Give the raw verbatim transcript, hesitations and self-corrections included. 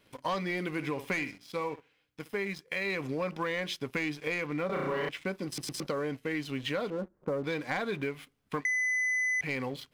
on the individual phases. So the phase A of one branch, the phase A of another branch, fifth and sixth are in phase with each other, are then additive from panels.